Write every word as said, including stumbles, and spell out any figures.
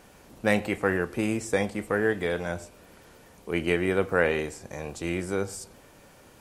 Thank you for your peace. Thank you for your goodness. We give you the praise in Jesus'